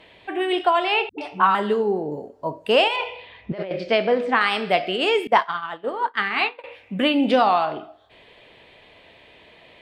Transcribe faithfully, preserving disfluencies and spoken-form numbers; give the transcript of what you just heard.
What we will call it? Aloo. Okay. The vegetables rhyme, that is the aloo and brinjal.